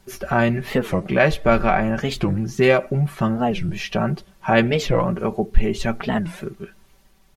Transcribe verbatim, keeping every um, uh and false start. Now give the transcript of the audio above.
Ist ein für vergleichbare Einrichtungen sehr umfangreichen Bestand heimischer und europäischer Kleinvögel.